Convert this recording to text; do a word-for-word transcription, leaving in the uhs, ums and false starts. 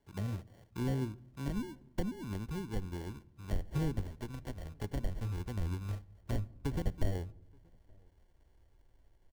Đây, lời nhắn tính những thứ gần gũi và thơ bài cho các bạn, cho các bạn sẽ hiểu cái nội dung nha. Tôi sẽ bắt đầu.